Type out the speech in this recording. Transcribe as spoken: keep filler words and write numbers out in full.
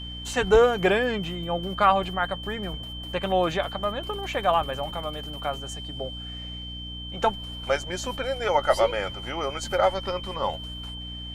sedã grande, em algum carro de marca premium, tecnologia, acabamento não chega lá, mas é um acabamento no caso desse aqui bom. Então, mas me surpreendeu o acabamento, sim, viu? Eu não esperava tanto não.